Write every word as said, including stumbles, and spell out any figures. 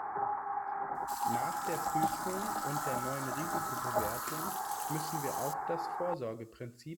Nach der Prüfung und der neuen Risikobewertung müssen wir auch das Vorsorgeprinzip